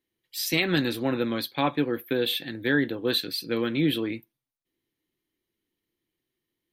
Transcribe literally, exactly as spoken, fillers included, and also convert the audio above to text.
Salmon is one of the most popular fish and very delicious, though unusually.